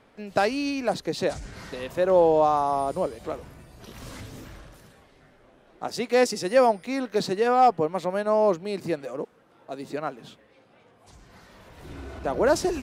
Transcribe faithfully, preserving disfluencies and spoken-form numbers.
treinta y las que sean. De cero a nueve, claro. Así que si se lleva un kill, que se lleva pues más o menos mil cien de oro adicionales. ¿Te acuerdas el